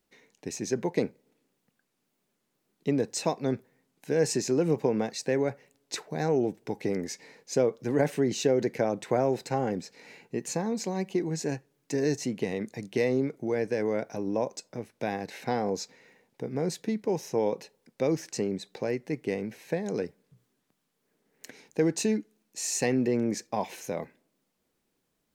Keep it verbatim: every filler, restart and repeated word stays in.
This is a booking. In the Tottenham versus Liverpool match, there were twelve bookings. So the referee showed a card twelve times. It sounds like it was a dirty game, a game where there were a lot of bad fouls. But most people thought both teams played the game fairly. There were two sendings off though.